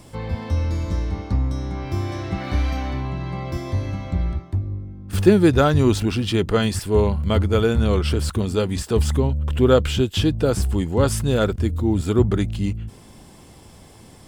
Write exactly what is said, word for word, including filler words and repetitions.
W tym wydaniu usłyszycie Państwo Magdalenę Olszewską-Zawistowską, która przeczyta swój własny artykuł z rubryki